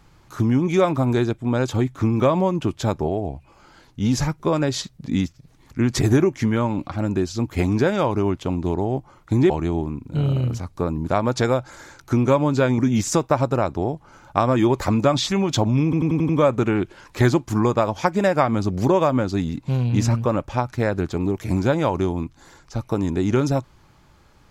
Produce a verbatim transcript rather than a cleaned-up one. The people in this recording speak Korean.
금융기관 관계자뿐만 아니라 저희 금감원조차도 이 사건의 시, 이를 제대로 규명하는 데 있어서는 굉장히 어려울 정도로 굉장히 어려운 음. 어, 사건입니다. 아마 제가 금감원장으로 있었다 하더라도 아마 요 담당 실무 전문가들을 계속 불러다가 확인해 가면서 물어가면서 이, 음. 이 사건을 파악해야 될 정도로 굉장히 어려운 사건인데 이런 사건